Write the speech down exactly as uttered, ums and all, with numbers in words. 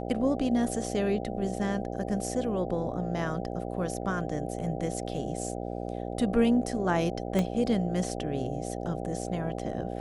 It will be necessary to present a considerable amount of correspondence in this case to bring to light the hidden mysteries of this narrative.